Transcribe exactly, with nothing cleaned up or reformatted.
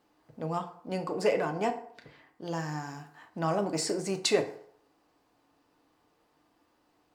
đúng không? Nhưng cũng dễ đoán nhất là nó là một cái sự di chuyển.